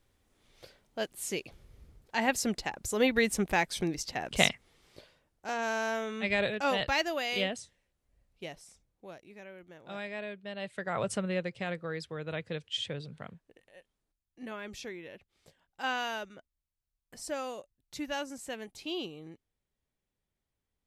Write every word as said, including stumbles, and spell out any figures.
Let's see. I have some tabs. Let me read some facts from these tabs. Okay. Um, I gotta admit. Oh, by the way. Yes? Yes. What? You gotta admit what? Oh, I gotta admit I forgot what some of the other categories were that I could have chosen from. No, I'm sure you did. Um, so, twenty seventeen,